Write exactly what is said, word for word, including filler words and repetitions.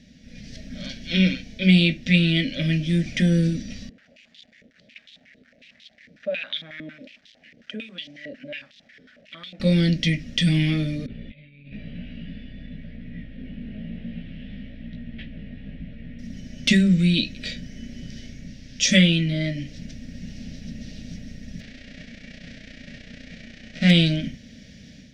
me being on YouTube. But I'm doing it now. I'm going to do a two week training thing